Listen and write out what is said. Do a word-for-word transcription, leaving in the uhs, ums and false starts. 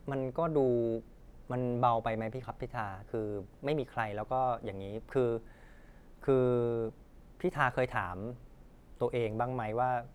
มันก็ดูมันเบาไปไหมพี่ครับพิธาคือไม่มีใครแล้วก็อย่างนี้คือคือพิธาเคยถามตัวเองบ้างไหมว่า